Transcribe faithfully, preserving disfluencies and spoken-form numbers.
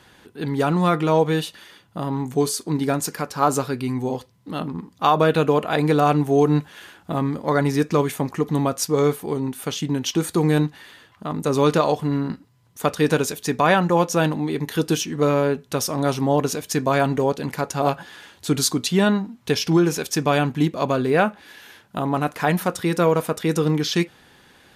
im Januar, glaube ich, ähm, wo es um die ganze Katar-Sache ging, wo auch ähm, Arbeiter dort eingeladen wurden, ähm, organisiert, glaube ich, vom Club Nummer zwölf und verschiedenen Stiftungen. Ähm, da sollte auch ein Vertreter des F C Bayern dort sein, um eben kritisch über das Engagement des F C Bayern dort in Katar zu diskutieren. Der Stuhl des F C Bayern blieb aber leer. Äh, man hat keinen Vertreter oder Vertreterin geschickt.